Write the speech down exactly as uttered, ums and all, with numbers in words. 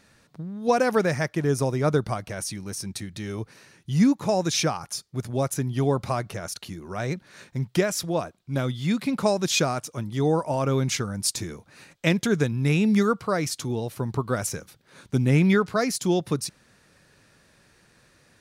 whatever the heck it is all the other podcasts you listen to do. You call the shots with what's in your podcast queue, right? And guess what? Now you can call the shots on your auto insurance too. Enter the Name Your Price tool from Progressive. The Name Your Price tool puts